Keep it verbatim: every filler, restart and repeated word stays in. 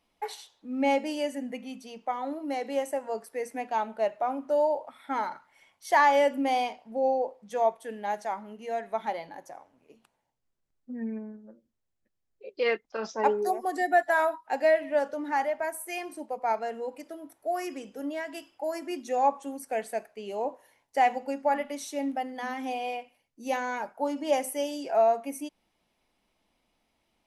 काश मैं भी ये जिंदगी जी पाऊं, मैं भी ऐसे वर्क स्पेस में काम कर पाऊं, तो हाँ, शायद मैं वो जॉब चुनना चाहूंगी और वहां रहना चाहूंगी। हम्म। ये तो अब सही तुम है। मुझे बताओ, अगर तुम्हारे पास सेम सुपर पावर हो कि तुम कोई भी दुनिया की कोई भी जॉब चूज कर सकती हो, चाहे वो कोई पॉलिटिशियन बनना है या कोई भी ऐसे ही अ, किसी